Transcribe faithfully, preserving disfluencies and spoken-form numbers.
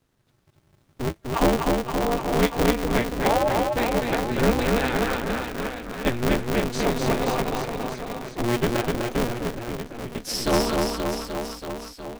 It's so, so, so, so, so